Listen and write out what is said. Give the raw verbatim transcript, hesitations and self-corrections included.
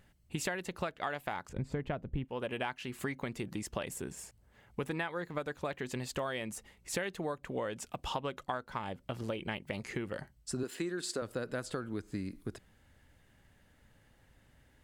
He started to collect artifacts and search out the people that had actually frequented these places. With a network of other collectors and historians, he started to work towards a public archive of late-night Vancouver. So the theater stuff, that, that started with the... with.